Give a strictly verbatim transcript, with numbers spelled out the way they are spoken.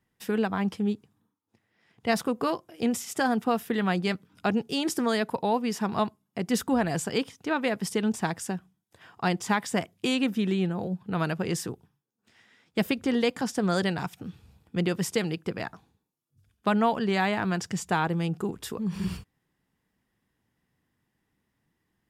følte, der var en kemi. Da jeg skulle gå, insisterede han på at følge mig hjem, og den eneste måde, jeg kunne overbevise ham om, at det skulle han altså ikke, det var ved at bestille en taxa. Og en taxa er ikke billig i Norge, når man er på S U. Jeg fik det lækreste mad den aften, men det var bestemt ikke det værd. Hvornår lærer jeg, at man skal starte med en god tur?